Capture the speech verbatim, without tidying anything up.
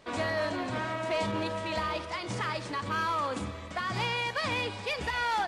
Fährt nicht vielleicht ein Scheich nach Haus, da lebe ich in Saus.